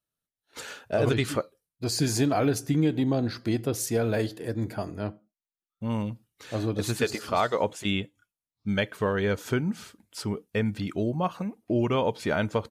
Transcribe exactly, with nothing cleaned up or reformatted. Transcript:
Also die Fra- das sind alles Dinge, die man später sehr leicht adden kann. Ja. Mhm. Also das, es ist das, ja die Frage, ob sie MacWarrior fünf zu M V O machen oder ob sie einfach